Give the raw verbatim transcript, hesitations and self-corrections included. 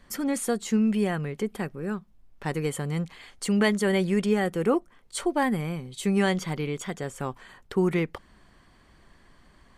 손을 써 준비함을 뜻하고요. 바둑에서는 중반전에 유리하도록 초반에 중요한 자리를 찾아서 돌을